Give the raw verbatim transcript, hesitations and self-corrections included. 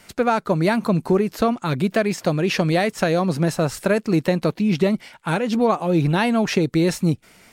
Spevákom Jankom Kuricom a gitaristom Rišom Jajcajom sme sa stretli tento týždeň a reč bola o ich najnovšej piesni.